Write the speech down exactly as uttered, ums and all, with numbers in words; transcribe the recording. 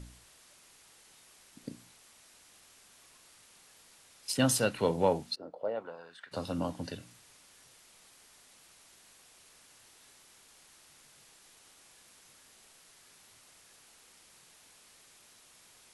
Tiens, c'est à toi. Waouh, c'est incroyable euh, ce que tu es en train de me raconter là.